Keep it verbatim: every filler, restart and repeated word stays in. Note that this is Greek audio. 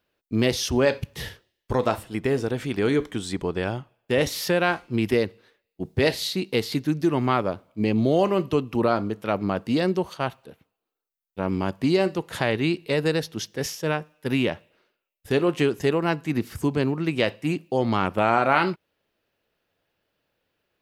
με swept πρωταθλητές ρε φίλε, όχι οποιουσδήποτε, τέσσερα μηδέν. Που πέρσι εσύ την ομάδα με μόνον τον Τουράν, με τραυματίαν τον Χάρτερ, τραυματίαν τον Καϊρή, έδερε στους τέσσερα τρία. Θέλω, και, θέλω να αντιληφθούμε όλοι γιατί ομαδάραν